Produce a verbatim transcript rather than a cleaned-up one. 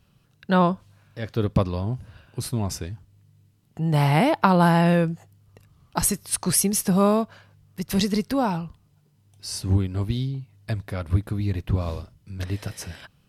No. Jak to dopadlo? Usnula jsi? Ne, ale asi zkusím z toho vytvořit rituál. Svůj nový em ká dva rituál meditace.